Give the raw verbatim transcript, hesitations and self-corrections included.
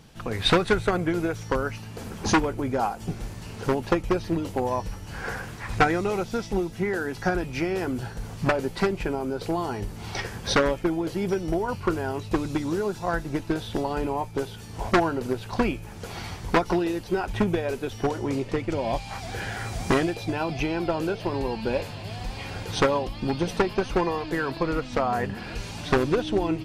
Okay, so let's just undo this first, see what we got. So we'll take this loop off. Now you'll notice this loop here is kind of jammed by the tension on this line. So if it was even more pronounced, it would be really hard to get this line off this horn of this cleat. Luckily it's not too bad at this point. We can take it off. And it's now jammed on this one a little bit. So we'll just take this one off here and put it aside. So this one